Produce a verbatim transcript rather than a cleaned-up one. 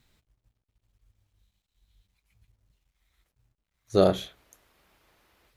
Zar.